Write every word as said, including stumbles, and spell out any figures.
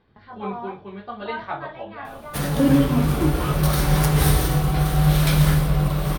คุณคุณคุณไม่ต้องมาเล่นขับกับผมแล้ว